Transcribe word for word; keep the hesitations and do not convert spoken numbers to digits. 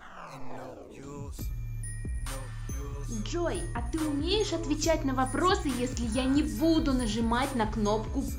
Джой, а ты умеешь отвечать на вопросы, если я не буду нажимать на кнопку